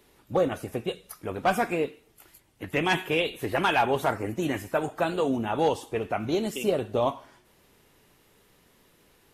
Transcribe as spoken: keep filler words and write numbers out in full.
Bueno, si efectivamente... Lo que pasa que el tema es que se llama La Voz Argentina, se está buscando una voz, pero también es sí. cierto...